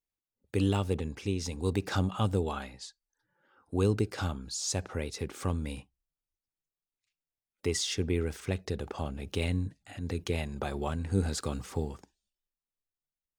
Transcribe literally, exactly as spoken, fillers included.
beloved and pleasing, will become otherwise, will become separated from me. This should be reflected upon again and again by one who has gone forth.